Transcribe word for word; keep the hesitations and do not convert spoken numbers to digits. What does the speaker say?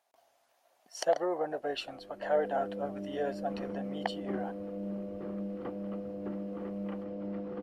Several renovations were carried out over the years until the Meiji era.